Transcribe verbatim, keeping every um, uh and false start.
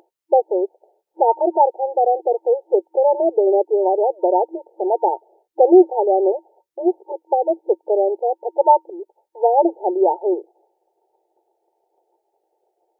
तसेच साखर कारखानदारांतर्फे शेतकऱ्यांना देण्यात येणाऱ्या दराची क्षमता कमी झाल्याने ऊस उत्पादक शेतकऱ्यांच्या थकबाकीत वाढ झाली आहे.